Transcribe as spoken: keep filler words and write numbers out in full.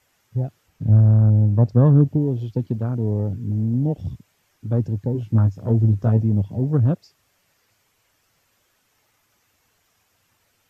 Ja. Eh, wat wel heel cool is, is dat je daardoor nog betere keuzes maakt over de tijd die je nog over hebt.